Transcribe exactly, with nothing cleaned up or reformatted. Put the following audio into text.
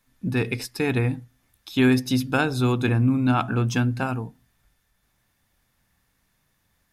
De ekstere, kio estis bazo de la nuna loĝantaro.